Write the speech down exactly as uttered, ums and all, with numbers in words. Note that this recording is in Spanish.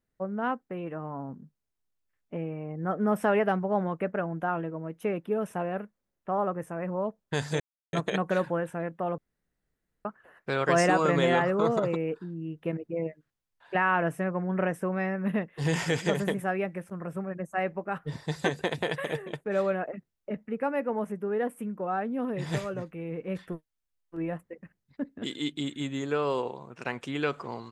onda, pero eh, no, no sabría tampoco como qué preguntarle, como, che, quiero saber todo lo que sabés vos, porque no, no creo poder saber todo lo que Pero poder aprender resúmemelo. algo eh, y que me quede. Claro, hacerme como un resumen. No sé si sabían que es un resumen en esa época, pero bueno, es- explícame como si tuvieras cinco años de todo lo que estu- estudiaste. Y, y, y, y dilo tranquilo,